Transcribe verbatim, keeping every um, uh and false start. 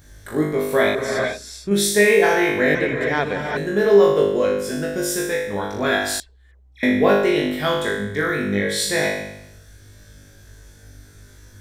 group of friends who stay at a random cabin in the middle of the woods in the Pacific Northwest, and what they encountered during their stay.